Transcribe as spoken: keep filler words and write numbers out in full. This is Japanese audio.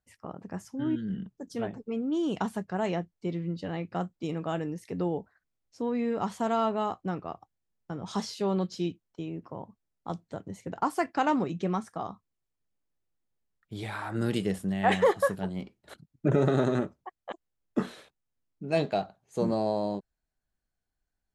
ですか。だからそういう人たちのために朝からやってるんじゃないかっていうのがあるんですけど、はい、そういう朝ラーがなんかあの発祥の地っていうかあったんですけど、朝からも行けますか？いやー無理ですね、さすがに。なんかその、